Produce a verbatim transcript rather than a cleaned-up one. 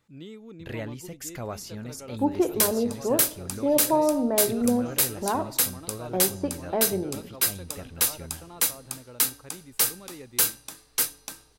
Realiza excavaciones e investigaciones arqueológicas y promueve relaciones con toda la comunidad científica internacional.